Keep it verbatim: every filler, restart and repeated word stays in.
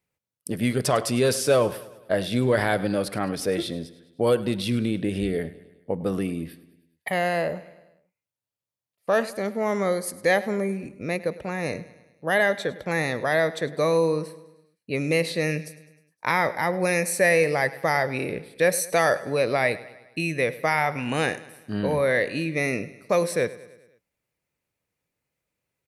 If you could talk to yourself as you were having those conversations, what did you need to hear or believe? Uh, first and foremost, definitely make a plan. Write out your plan. Write out your goals, your missions. I, I wouldn't say like five years. Just start with like either five months mm. or even closer